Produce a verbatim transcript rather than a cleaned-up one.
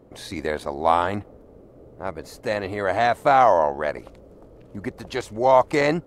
See, there's a line. I've been standing here a half hour already. You get to just walk in?